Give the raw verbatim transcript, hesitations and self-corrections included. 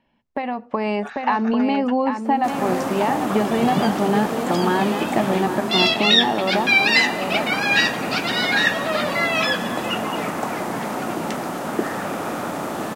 Pero pues, A mí me gusta la poesía, yo soy una persona romántica, soy una persona soñadora.